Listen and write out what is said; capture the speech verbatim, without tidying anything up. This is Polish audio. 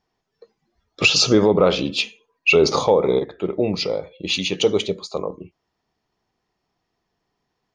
Proszę sobie wyobrazić, że jest chory, który umrze, jeśli się czegoś nie postanowi